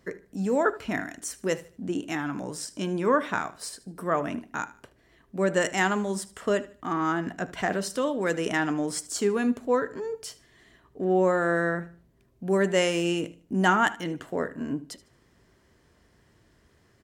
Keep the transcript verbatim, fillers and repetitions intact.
your parents with the animals in your house growing up? Were the animals put on a pedestal? Were the animals too important? Or were they not important?